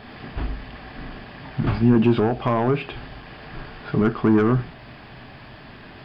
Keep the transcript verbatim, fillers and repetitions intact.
There's the edges all polished, so they're clear.